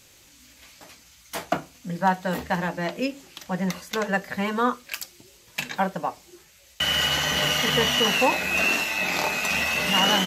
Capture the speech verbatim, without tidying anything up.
بالباتور الكهربائي وغادي نحصلوا على كريمه رطبه. كيف تشوفوا